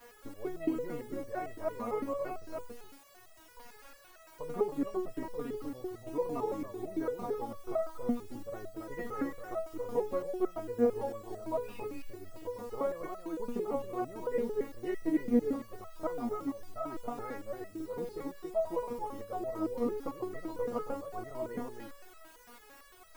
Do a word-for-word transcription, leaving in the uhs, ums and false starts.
我我一定得表演表演，我我我不是。Quando vi tutta piccola un giorno io un giorno con scatto si trae tra le due tra la roba a vedere la macchina di scendere. Очень много new приехали приехали из Казахстана, Афганистана, Израиля, Беларуси, русские, переговоры, русском, планированный, планированный